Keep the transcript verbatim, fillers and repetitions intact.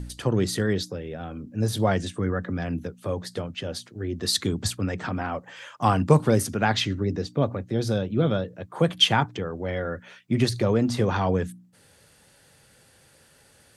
totally seriously. Um, and this is why I just really recommend that folks don't just read the scoops when they come out on book releases, but actually read this book. Like there's a, you have a, a quick chapter where you just go into how if